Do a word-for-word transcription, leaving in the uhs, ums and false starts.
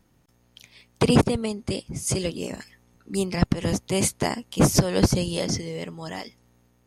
Tristemente se lo llevan, mientras protesta que solo seguía su deber moral.